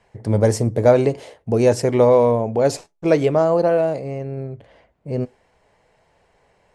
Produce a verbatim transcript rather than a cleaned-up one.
Esto me parece impecable. Voy a hacerlo, voy a hacer la llamada ahora en, en